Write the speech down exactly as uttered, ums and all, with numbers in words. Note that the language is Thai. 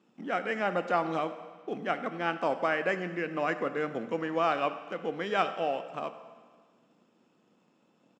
อยากได้งานประจำครับผมอยากทำงานต่อไปได้เงินเดือนน้อยกว่าเดิมผมก็ไม่ว่าครับแต่ผมไม่อยากออกครับ